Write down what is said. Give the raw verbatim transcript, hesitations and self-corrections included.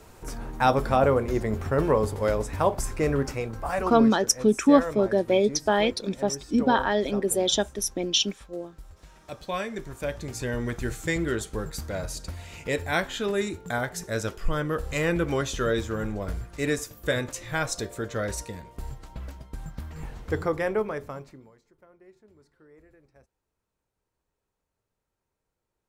kommen als Kulturfolger weltweit und fast überall in Gesellschaft des Menschen vor. Applying the perfecting serum with your fingers works best. It actually acts as a primer and a moisturizer in one. It is fantastic for dry skin. The Kogendo Maifanchi Moisture Foundation was created and tested